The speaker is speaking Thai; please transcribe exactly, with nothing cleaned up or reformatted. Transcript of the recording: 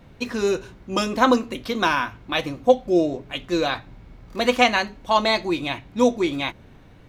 นี่คือมึงถ้ามึงติดขึ้นมาหมายถึงพวกกูไอ้เกลือไม่ได้แค่นั้นพ่อแม่กูอีกไงลูกกูอีกไง